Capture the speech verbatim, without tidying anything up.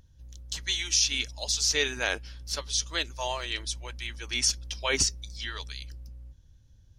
Kibuishi also stated that subsequent volumes would be released twice yearly.